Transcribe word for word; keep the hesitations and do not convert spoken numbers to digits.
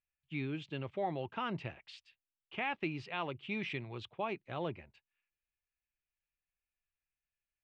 used in a formal context. Kathy's allocution was quite elegant.